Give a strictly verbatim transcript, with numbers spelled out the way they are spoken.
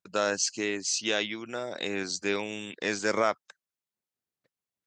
La verdad es que si hay una, es de un, es de rap.